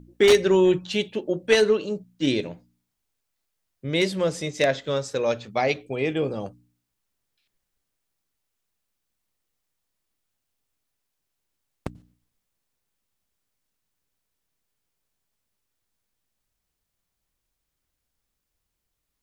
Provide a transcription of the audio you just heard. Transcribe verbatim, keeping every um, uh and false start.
Pedro, Tito, o Pedro inteiro. Mesmo assim, você acha que o Ancelotti vai com ele ou não?